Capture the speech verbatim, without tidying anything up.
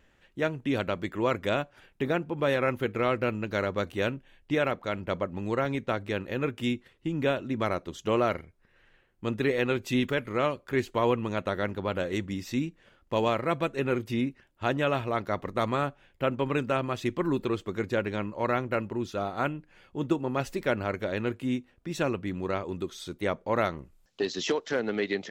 yang dihadapi keluarga dengan pembayaran federal dan negara bagian diharapkan dapat mengurangi tagihan energi hingga lima ratus dolar. Menteri Energi Federal Chris Bowen mengatakan kepada A B C bahwa rabat energi hanyalah langkah pertama dan pemerintah masih perlu terus bekerja dengan orang dan perusahaan untuk memastikan harga energi bisa lebih murah untuk setiap orang. There's a short term, the medium